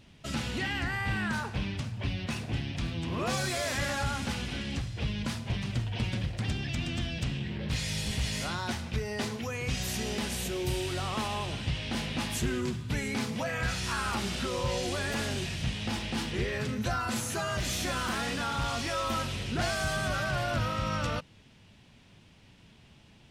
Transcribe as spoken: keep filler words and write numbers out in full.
Yeah! Oh yeah! I've been waiting so long to be where I'm going, in the sunshine of your love.